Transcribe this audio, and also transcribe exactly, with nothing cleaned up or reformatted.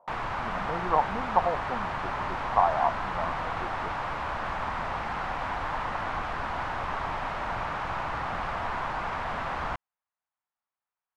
You know, maybe the, maybe the whole thing is just a big tie-off, you know. It's just,